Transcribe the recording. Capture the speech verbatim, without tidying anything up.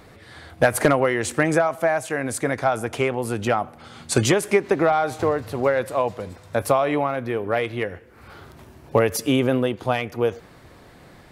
That's going to wear your springs out faster, and it's going to cause the cables to jump. So just get the garage door to where it's open. That's all you want to do right here, where it's evenly planked with